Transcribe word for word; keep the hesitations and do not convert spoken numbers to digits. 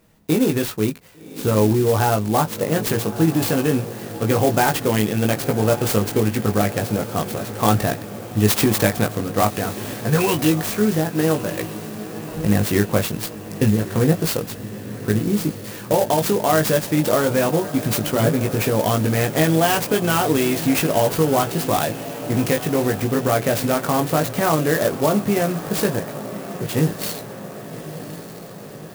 any this week, so we will have lots to answer, so please do send it in. We'll get a whole batch going in the next couple of episodes. Go to jupiter broadcasting dot com slash contact and just choose TechNet from the drop-down, and then we'll dig through that mailbag and answer your questions in the upcoming episodes. Pretty easy. Oh, also, R S S feeds are available. You can subscribe and get the show on demand. And last but not least, you should also watch us live. You can catch it over at jupiter broadcasting dot com slash calendar at one p.m. Pacific, which is